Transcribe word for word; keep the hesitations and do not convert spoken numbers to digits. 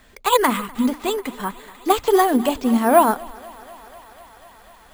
Emma happened to think of her, let alone getting her up.